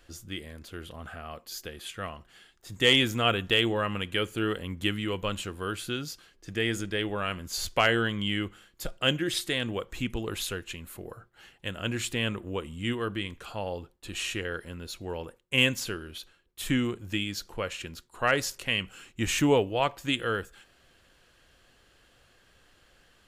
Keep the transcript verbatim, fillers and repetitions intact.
the answers on how to stay strong. Today is not a day where I'm going to go through and give you a bunch of verses. Today is a day where I'm inspiring you to understand what people are searching for and understand what you are being called to share in this world. Answers to these questions. Christ came. Yeshua walked the earth